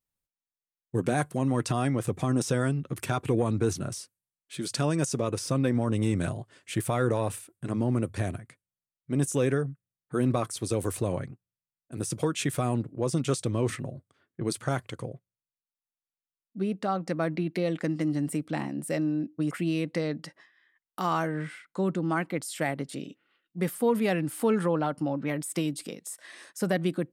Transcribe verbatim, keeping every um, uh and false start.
We're back one more time with Aparna Saran of Capital One Business. She was telling us about a Sunday morning email she fired off in a moment of panic. Minutes later, her inbox was overflowing, and the support she found wasn't just emotional, it was practical. We talked about detailed contingency plans, and we created our go-to-market strategy. Before we are in full rollout mode, we had stage gates so that we could